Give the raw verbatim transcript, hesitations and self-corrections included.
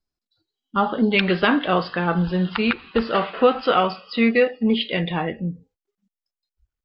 Auch in den Gesamtausgaben sind sie, bis auf kurze Auszüge, nicht enthalten.